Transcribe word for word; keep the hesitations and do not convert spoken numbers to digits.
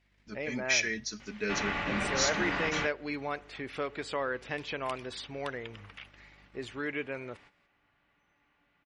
The Amen. Pink shades of the desert. And so everything that we want to focus our attention on this morning is rooted in the